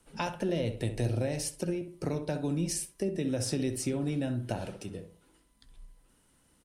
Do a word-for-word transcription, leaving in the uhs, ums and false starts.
Atlete terrestri protagoniste della selezione in Antartide.